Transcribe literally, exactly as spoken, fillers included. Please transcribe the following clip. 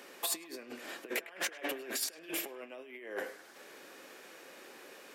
season, the contract was extended for another year.